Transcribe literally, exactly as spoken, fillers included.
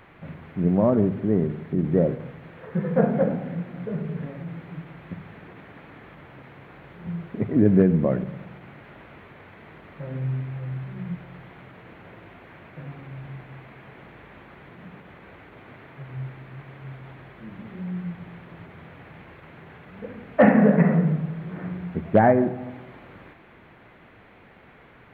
The more he sleeps, he's dead. He's a dead body. A child